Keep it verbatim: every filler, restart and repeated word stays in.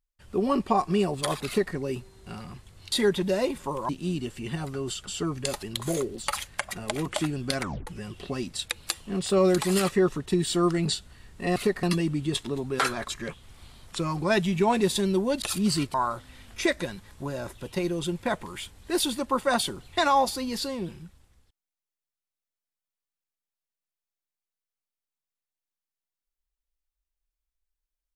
The one-pot meals are particularly uh, here today for to eat if you have those served up in bowls. Uh, works even better than plates. And so there's enough here for two servings, and maybe just a little bit of extra. So I'm glad you joined us in the woods. Easy tar chicken with potatoes and peppers. This is the Professor, and I'll see you soon.